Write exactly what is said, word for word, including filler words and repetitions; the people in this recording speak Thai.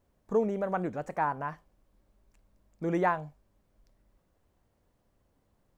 พรุ่งนี้มันวันหยุดราชการนะรู้หรือยัง